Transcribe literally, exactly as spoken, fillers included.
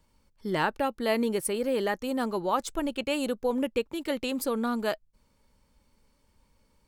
லேப்டாப்ல நீங்க செய்யற எல்லாத்தையும் நாங்க வாட்ச் பண்ணிக்கிட்டே இருப்போம்னு டெக்னிக்கல் டீம் சொன்னாங்க.